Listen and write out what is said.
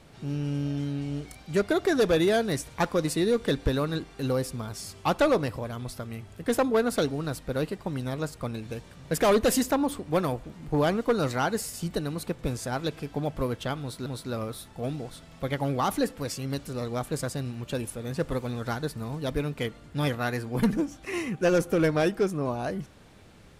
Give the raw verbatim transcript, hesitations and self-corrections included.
Mm, yo creo que deberían... Aqua dice, yo digo que el pelón el, lo es más. Hasta lo mejoramos también. Es que están buenas algunas, pero hay que combinarlas con el deck. Es que ahorita sí estamos... Bueno, jugando con los rares, sí tenemos que pensarle que cómo aprovechamos los, los combos. Porque con waffles, pues sí metes los waffles, hacen mucha diferencia. Pero con los rares no. Ya vieron que no hay rares buenos. De los tolemaicos no hay.